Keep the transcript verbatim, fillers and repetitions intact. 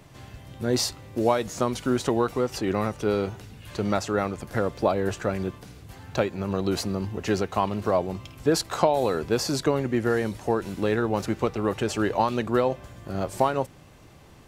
Nice wide thumb screws to work with, so you don't have to, to mess around with a pair of pliers trying to tighten them or loosen them, which is a common problem. This collar, this is going to be very important later once we put the rotisserie on the grill. Uh, final